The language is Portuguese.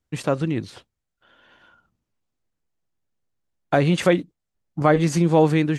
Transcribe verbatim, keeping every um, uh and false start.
nos Estados Unidos. A gente vai, vai desenvolvendo